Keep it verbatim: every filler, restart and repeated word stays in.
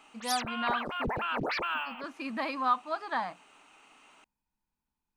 इधर बिना उसके तो, तो सीधा ही वहां पहुंच रहा है।